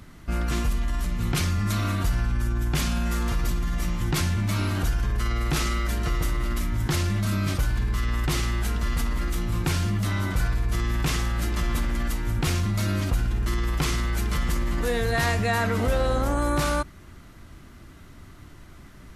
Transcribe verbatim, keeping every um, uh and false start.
Well, I got a room.